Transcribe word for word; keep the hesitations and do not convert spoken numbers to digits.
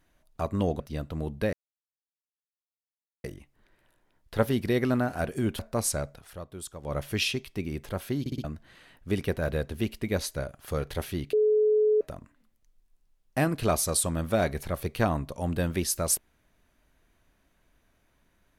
att något gentemot dig. Trafikreglerna är utsatta sätt för att du ska vara försiktig i trafiken, vilket är det viktigaste för trafiken. En klassas som en vägtrafikant om den vistas